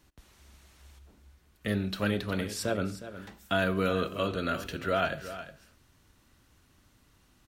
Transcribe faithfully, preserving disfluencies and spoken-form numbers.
In twenty twenty-seven, I will old enough to drive.